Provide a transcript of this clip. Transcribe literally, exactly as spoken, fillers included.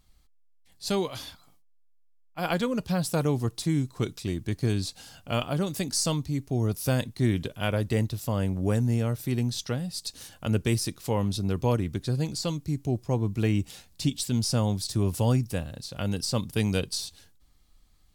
So I don't want to pass that over too quickly, because uh, I don't think some people are that good at identifying when they are feeling stressed and the basic forms in their body, because I think some people probably teach themselves to avoid that, and it's something that's